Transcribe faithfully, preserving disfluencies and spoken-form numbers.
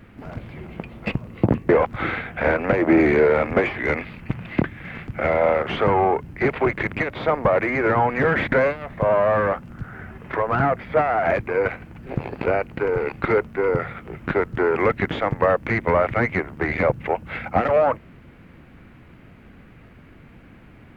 and maybe uh, Michigan. Uh, so if we could get somebody either on your staff or from outside uh, that uh, could uh, could uh, look at some of our people, I think it would be helpful. I don't want